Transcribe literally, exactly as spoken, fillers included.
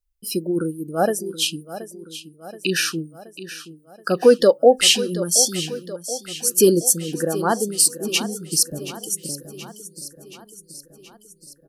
Фигуры едва различимы, и шум, и шум. Какой-то общий и массивный стелется над громадами скучных беспорядков.